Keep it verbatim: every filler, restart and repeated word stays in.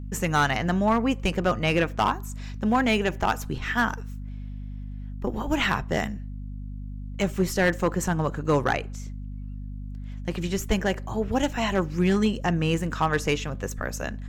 focusing on it. And the more we think about negative thoughts, the more negative thoughts we have. But what would happen if we started focusing on what could go right? Like if you just think like, oh, what if I had a really amazing conversation with this person?